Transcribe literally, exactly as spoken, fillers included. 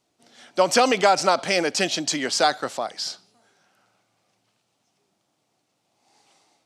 Don't tell me God's not paying attention to your sacrifice.